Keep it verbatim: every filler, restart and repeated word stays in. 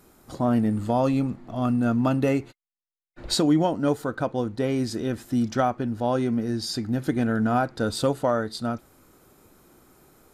decline in volume on uh, Monday. So we won't know for a couple of days if the drop in volume is significant or not. Uh, so far, it's not.